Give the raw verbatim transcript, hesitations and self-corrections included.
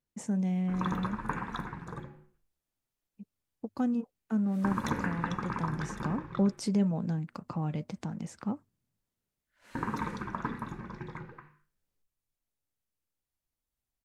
ですね。他に、あの、何か買われてたんですか？お家でも何か買われてたんですか？